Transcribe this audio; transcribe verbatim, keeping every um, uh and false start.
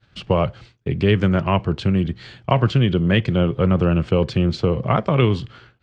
spot. It gave them that opportunity opportunity to make an, another N F L team. So I thought it was